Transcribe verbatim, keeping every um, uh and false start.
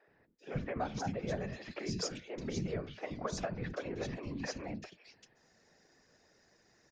Los demás materiales escritos y en vídeo se encuentran disponibles en Internet.